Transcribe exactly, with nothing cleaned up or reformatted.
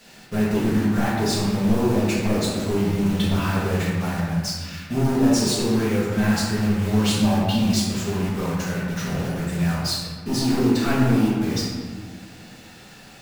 right? That you can practice on the low benchmarks before you move into the high bench environments. Really, that's a story of mastering your small piece before you go and try to control everything else. This is really timely, because